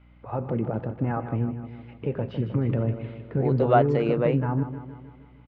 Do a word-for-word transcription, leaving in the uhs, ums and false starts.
बहुत बड़ी बात है, अपने आप में ही एक अचीवमेंट है भाई, क्योंकि वो तो बात सही है भाई। नाम